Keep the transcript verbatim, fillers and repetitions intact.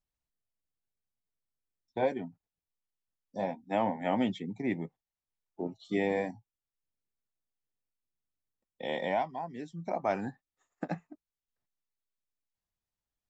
Sério? É, não, realmente é incrível. Porque é, é, é amar mesmo o trabalho, né?